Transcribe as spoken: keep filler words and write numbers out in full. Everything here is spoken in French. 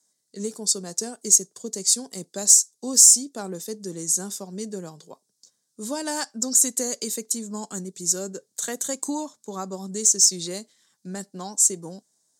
les consommateurs et cette protection, elle passe aussi par le fait de les informer de leurs droits. Voilà, donc c'était effectivement un épisode très très court pour aborder ce sujet. Maintenant, c'est bon,